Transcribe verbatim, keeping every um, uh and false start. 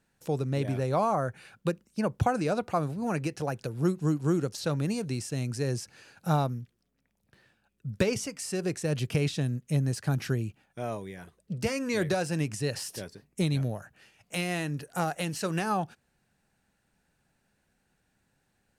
than maybe yeah. they are. But, you know, part of the other problem, if we want to get to like the root, root, root of so many of these things is um, basic civics education in this country. Oh, yeah. Dang near right. doesn't exist doesn't. anymore. Yeah. And, uh, and so now